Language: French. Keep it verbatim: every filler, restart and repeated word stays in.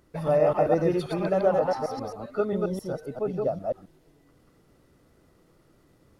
frère avait détruit l'anabaptisme, un communiste et polygame.